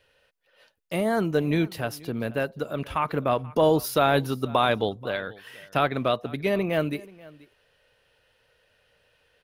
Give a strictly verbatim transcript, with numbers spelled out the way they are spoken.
and the New Testament. That I'm talking about both sides of the Bible there, talking about the beginning and the